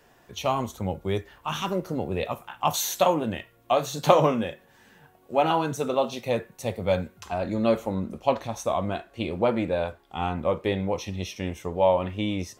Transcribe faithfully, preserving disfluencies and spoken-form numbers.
that Charm's come up with. I haven't come up with it. I've, I've stolen it. I've stolen it. When I went to the Logitech event, uh, you'll know from the podcast that I met Peter Webby there, and I've been watching his streams for a while, and he's